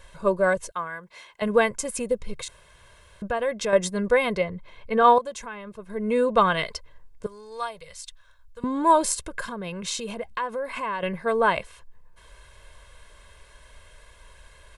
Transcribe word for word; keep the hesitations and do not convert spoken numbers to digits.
Hogarth's arm and went to see the picture. Better judge than Brandon, in all the triumph of her new bonnet, the lightest, the most becoming she had ever had in her life.